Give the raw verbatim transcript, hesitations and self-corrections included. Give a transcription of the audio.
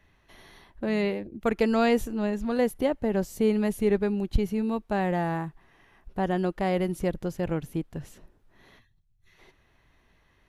Eh, porque no es, no es molestia, pero sí me sirve muchísimo para, para no caer en ciertos errorcitos.